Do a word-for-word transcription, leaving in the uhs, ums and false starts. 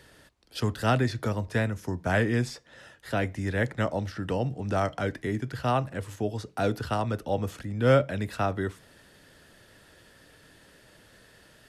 Zodra deze quarantaine voorbij is, ga ik direct naar Amsterdam om daar uit eten te gaan. En vervolgens uit te gaan met al mijn vrienden. En ik ga weer